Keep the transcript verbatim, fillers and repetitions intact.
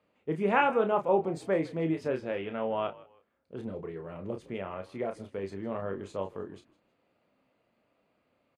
If you have enough open space, maybe it says, hey, you know what? There's nobody around. Let's be honest. You got some space. If you want to hurt yourself, hurt yourself.